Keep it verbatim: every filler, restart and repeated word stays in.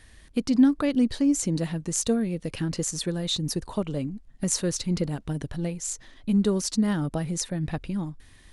It did not greatly please him to have the story of the Countess's relations with Quadling, as first hinted at by the police, endorsed now by his friend Papillon.